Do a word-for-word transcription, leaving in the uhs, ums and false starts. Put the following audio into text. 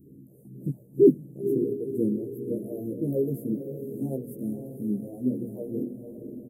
But, uh, no, listen, I understand, and uh, I'm not going to hold it